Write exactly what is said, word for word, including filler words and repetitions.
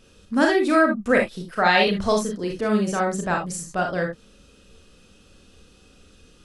"Mother, you're a brick," he cried, impulsively throwing his arms about Missus Butler.